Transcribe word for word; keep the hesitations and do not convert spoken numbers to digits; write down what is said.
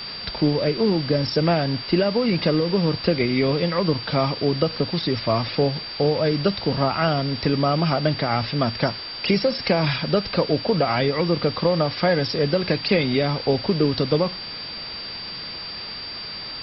ku ay u hoggaansamaan tilaabooyinka looga hortagayo in cudurka uu dadka ku sii faafo oo ay dadku raacaan tilmaamaha dhanka caafimaadka. kiisaska dadka uu ku dhacay cudurka coronavirus ee dalka Kenya oo ku dhow toddoba